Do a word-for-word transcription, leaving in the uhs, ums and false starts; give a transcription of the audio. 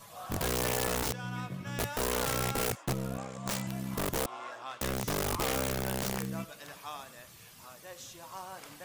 شرفنا يا هذا الشعار الحالة، هذا الشعار